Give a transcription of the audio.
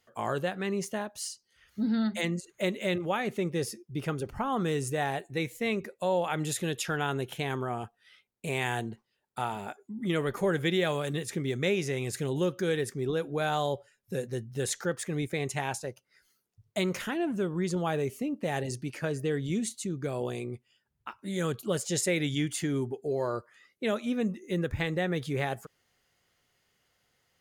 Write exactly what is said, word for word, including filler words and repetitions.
are that many steps. Mm-hmm. And, and, and why I think this becomes a problem is that they think, oh, I'm just going to turn on the camera and, uh, you know, record a video and it's going to be amazing. It's going to look good. It's going to be lit well. The, the, the script's going to be fantastic. And kind of the reason why they think that is because they're used to going, you know, let's just say to YouTube, or, you know, even in the pandemic you had for